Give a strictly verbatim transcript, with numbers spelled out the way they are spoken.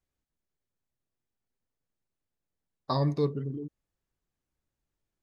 आमतौर पे लोग